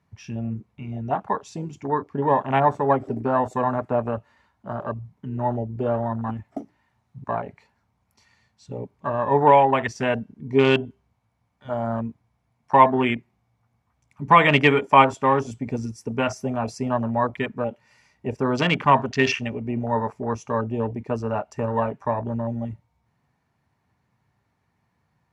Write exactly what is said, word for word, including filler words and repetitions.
And that part seems to work pretty well. And I also like the bell, so I don't have to have a, a, a normal bell on my bike. So uh, overall, like I said, good. Um, probably, I'm probably going to give it five stars just because it's the best thing I've seen on the market. But if there was any competition, it would be more of a four-star deal because of that taillight problem only.